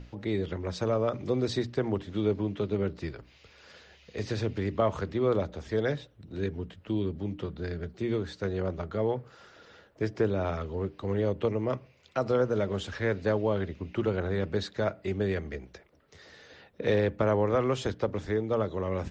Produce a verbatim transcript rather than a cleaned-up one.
aquí de reemplazar donde existen multitud de puntos de vertido. Este es el principal objetivo de las actuaciones de multitud de puntos de vertido que se están llevando a cabo desde la comunidad autónoma a través de la Consejería de Agua, Agricultura, Ganadería, Pesca y Medio Ambiente. Eh, para abordarlo se está procediendo a la colaboración